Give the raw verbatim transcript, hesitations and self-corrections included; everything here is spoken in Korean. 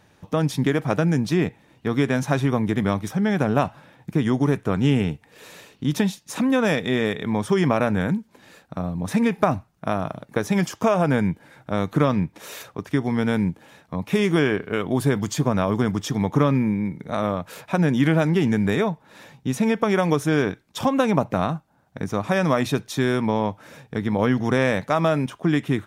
어떤 징계를 받았는지 여기에 대한 사실관계를 명확히 설명해달라 이렇게 요구를 했더니 이천삼 년에 뭐 소위 말하는 어 뭐 생일빵, 아 그러니까 생일 축하하는 어 그런 어떻게 보면은 어 케이크를 옷에 묻히거나 얼굴에 묻히고 뭐 그런 어 하는 일을 하는 게 있는데요. 이 생일빵이란 것을 처음 당해봤다. 그래서 하얀 와이셔츠, 뭐 여기 뭐 얼굴에 까만 초콜릿 케이크